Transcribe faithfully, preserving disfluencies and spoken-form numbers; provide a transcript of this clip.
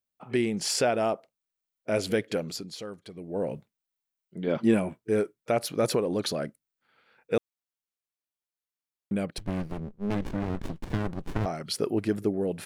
being set up as victims and served to the world. Yeah. You know, it, that's, that's what it looks like. It up to be the tribes that will give the world